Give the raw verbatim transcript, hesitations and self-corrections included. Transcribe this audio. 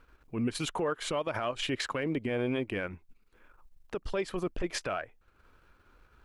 When Missus Cork saw the house, she exclaimed again and again, "The place was a pigsty."